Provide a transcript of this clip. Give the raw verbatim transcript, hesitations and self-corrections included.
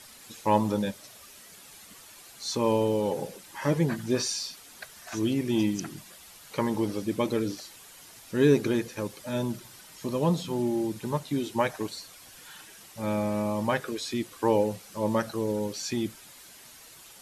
from the net. So having this really coming with the debugger is really great help. And for the ones who do not use Micro uh, Micro C Pro or Micro C